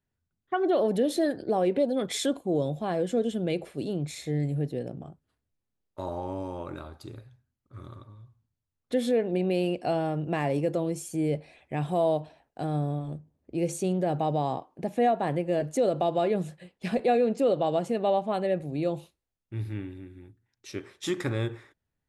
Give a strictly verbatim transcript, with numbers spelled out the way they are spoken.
他们就我觉得是老一辈的那种吃苦文化，有时候就是没苦硬吃，你会觉得吗？哦，了解，嗯，就是明明呃买了一个东西，然后嗯、呃一个新的包包，他非要把那个旧的包包用要要用旧的包包，新的包包放在那边不用。嗯哼嗯哼，是，是可能。